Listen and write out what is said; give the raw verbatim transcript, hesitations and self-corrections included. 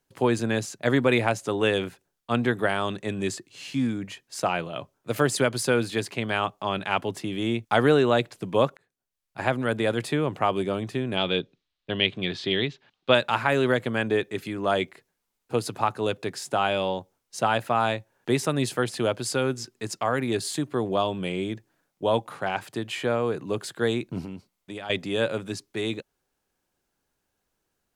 poisonous. Everybody has to live underground in this huge silo. The first two episodes just came out on Apple T V. I really liked the book. I haven't read the other two. I'm probably going to now that they're making it a series. But I highly recommend it if you like post-apocalyptic style sci-fi. Based on these first two episodes, it's already a super well-made, well-crafted show. It looks great. Mm-hmm. The idea of this big